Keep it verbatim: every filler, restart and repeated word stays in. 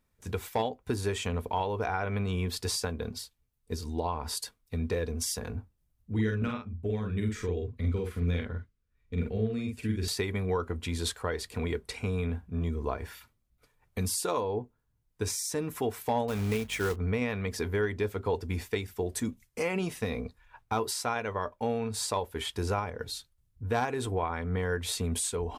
The default position of all of Adam and Eve's descendants is lost and dead in sin. We are not born neutral and go from there. And only through the saving work of Jesus Christ can we obtain new life. And so, the sinful fallen nature of man makes it very difficult to be faithful to anything outside of our own selfish desires. That is why marriage seems so